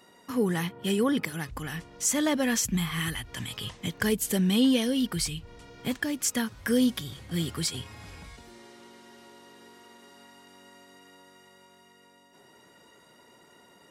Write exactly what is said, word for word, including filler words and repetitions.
rahule ja julgeolekule. Sellepärast me hääletamegi, et kaitsta meie õigusi, et kaitsta kõigi õigusi.